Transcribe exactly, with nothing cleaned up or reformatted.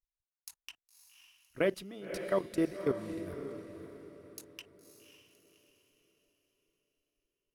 Rech mit ka oted e obila